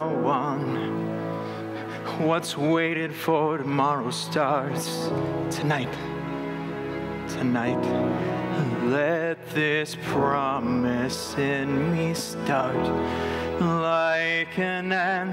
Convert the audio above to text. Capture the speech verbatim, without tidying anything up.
One, what's waited for tomorrow starts tonight. Tonight, let this promise in me start like an anthem.